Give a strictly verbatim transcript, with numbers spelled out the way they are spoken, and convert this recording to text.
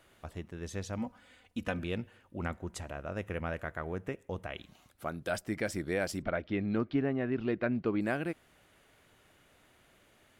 aceite de sésamo y también una cucharada de crema de cacahuete o tahini. Fantásticas ideas. Y para quien no quiera añadirle tanto vinagre,